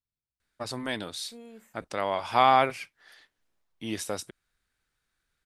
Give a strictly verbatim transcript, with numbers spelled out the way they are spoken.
más o menos, Sí, a trabajar y estás